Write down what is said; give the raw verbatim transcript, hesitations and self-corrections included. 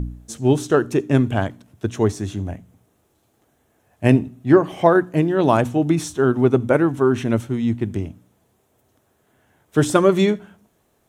will start to impact the choices you make. And your heart and your life will be stirred with a better version of who you could be. For some of you,